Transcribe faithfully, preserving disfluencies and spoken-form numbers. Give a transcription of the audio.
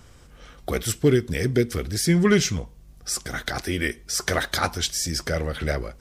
Което според нея бе твърде символично. С краката или с краката ще си изкарва хляба.